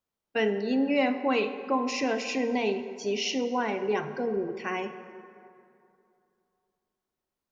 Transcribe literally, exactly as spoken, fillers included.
本音乐会共设室内及室外两个舞台。